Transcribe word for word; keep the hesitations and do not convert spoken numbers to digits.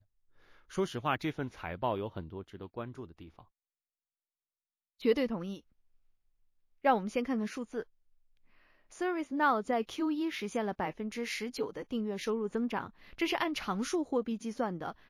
说实话，这份财报有很多值得关注的地方。绝对同意。让我们先看看数字。ServiceNow 在 Q 一 实现了 百分之十九 的订阅收入增长，这是按常数货币计算的，